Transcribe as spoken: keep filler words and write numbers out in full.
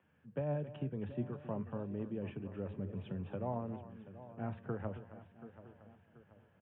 bad, keeping a secret from her. Maybe I should address my concerns head on, ask her how